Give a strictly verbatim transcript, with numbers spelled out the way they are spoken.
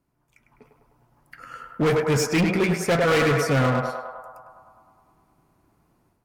With distinctly separated sounds.